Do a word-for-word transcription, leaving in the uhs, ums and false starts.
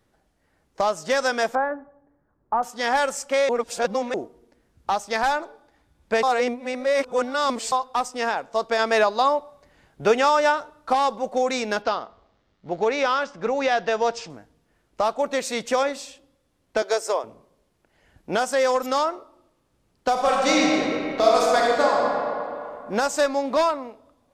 Tha zgjedhe me fen, as njëherë s'ke kur fshetu me u. As njëherë, pe i me ku nam shto as njëherë. Thot pejgamberi Allah, dunjaja ka bukuri në ta. Bukuria është gruaja e devotshme. Ta kur të shiqojsh, të gëzon. Nëse e urnon, të përgjigj, të respekton. Nëse mungon